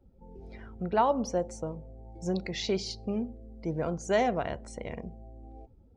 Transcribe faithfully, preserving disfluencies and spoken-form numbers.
Und Glaubenssätze sind Geschichten, die wir uns selber erzählen.